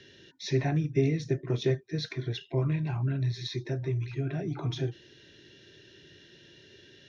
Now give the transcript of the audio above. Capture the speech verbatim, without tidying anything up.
Seran idees de projectes que responen a una necessitat de millora i conservació.